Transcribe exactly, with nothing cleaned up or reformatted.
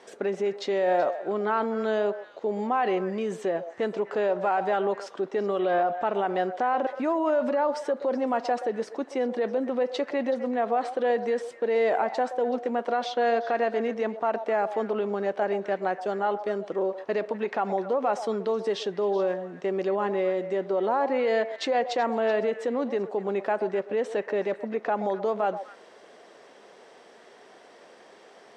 unsprezece, un an cu mare miză, pentru că va avea loc scrutinul parlamentar. Eu vreau să pornim această discuție întrebându-vă ce credeți dumneavoastră despre această ultimă tranșă care a venit din partea Fondului Monetar Internațional pentru Republica Moldova. Sunt douăzeci și două de milioane de dolari, ceea ce am reținut din comunicatul de presă că Republica Moldova